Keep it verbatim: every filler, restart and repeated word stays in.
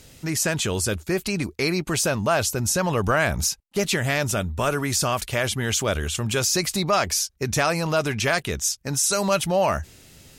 Essentials at fifty to eighty percent less than similar brands. Get your hands on buttery soft cashmere sweaters from just sixty bucks, Italian leather jackets, and so much more.